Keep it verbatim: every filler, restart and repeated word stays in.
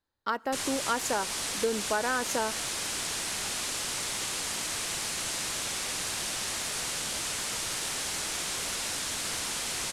आतां तूं आसा, दनपारां आसा